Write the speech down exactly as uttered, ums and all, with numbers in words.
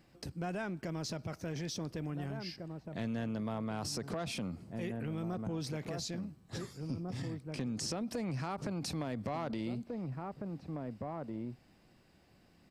Madame commence à partager son témoignage. And then the mom asks the question. Et le maman pose la question. Can something happen to my body